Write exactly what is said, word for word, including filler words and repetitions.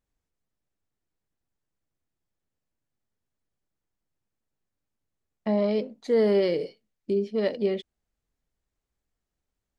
哎，这的确也是。